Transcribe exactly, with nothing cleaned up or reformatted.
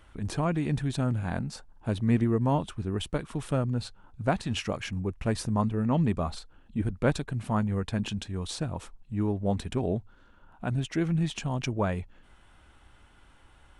entirely into his own hands, has merely remarked with a respectful firmness, "That instruction would place them under an omnibus. You had better confine your attention to yourself. You will want it all," and has driven his charge away.